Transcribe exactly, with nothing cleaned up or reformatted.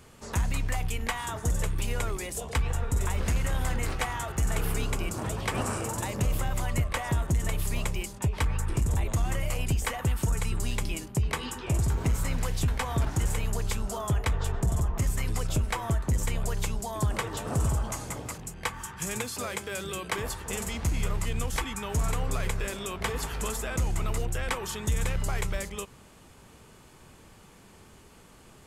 I be blacking out with the purist. I made a hundred thou, then I freaked it. I made five hundred thou, then I freaked it. I bought an eighty-seven for the weekend. This ain't what you want, this ain't what you want. This ain't what you want, this ain't what you want. And it's like that little bitch. M V P, I don't get no sleep, no, I don't like that little bitch. Bust that open, I want that ocean, yeah, that bite back, look.